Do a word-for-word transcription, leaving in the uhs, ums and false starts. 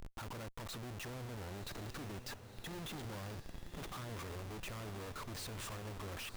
How could I possibly join the note a little bit to inch wide of ivory on which I work with so fine a brush?